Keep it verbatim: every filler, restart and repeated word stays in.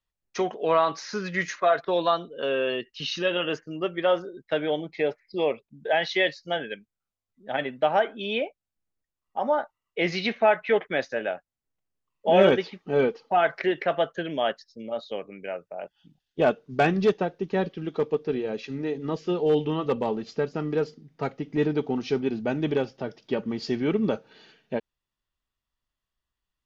çok orantısız güç farkı olan e, kişiler arasında biraz tabii onun kıyası zor. Ben şey açısından dedim. Hani daha iyi ama ezici fark yok mesela. O Evet, aradaki evet. farkı kapatır mı açısından sordum biraz daha. Ya bence taktik her türlü kapatır ya. Şimdi nasıl olduğuna da bağlı. İstersen biraz taktikleri de konuşabiliriz. Ben de biraz taktik yapmayı seviyorum da.